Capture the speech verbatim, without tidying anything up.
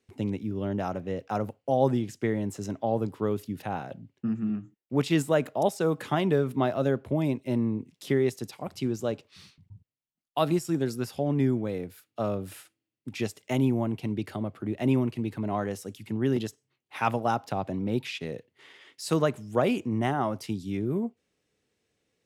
thing that you learned out of it, out of all the experiences and all the growth you've had. Mm-hmm. Which is like also kind of my other point and curious to talk to you is like, obviously there's this whole new wave of just anyone can become a producer, anyone can become an artist. Like you can really just have a laptop and make shit. So like right now to you,